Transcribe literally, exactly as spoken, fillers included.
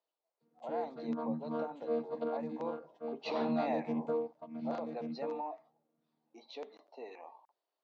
warangiye kuwa gatandatu aribwo ku Cyumweru bagabyemo icyo gitero